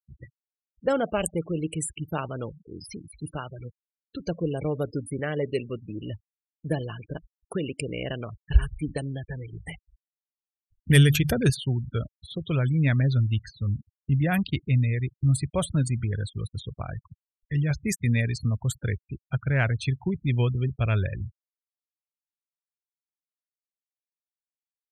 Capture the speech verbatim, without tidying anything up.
Da una parte quelli che schifavano, sì, schifavano, tutta quella roba dozzinale del vaudeville, dall'altra quelli che ne erano attratti dannatamente. Nelle città del sud, sotto la linea Mason-Dixon, i bianchi e i neri non si possono esibire sullo stesso palco e gli artisti neri sono costretti a creare circuiti di vaudeville paralleli.